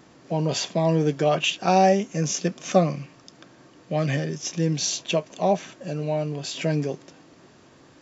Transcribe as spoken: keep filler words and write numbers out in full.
One was found with a gouged eye and slit tongue. One had its limbs chopped off and one was strangled.